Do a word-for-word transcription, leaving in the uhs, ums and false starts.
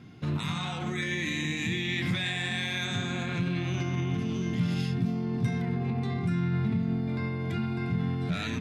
I'll revenge.